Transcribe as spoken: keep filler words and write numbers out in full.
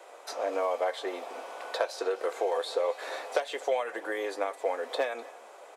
I know I've actually tested it before, so it's actually four hundred degrees, not four hundred ten.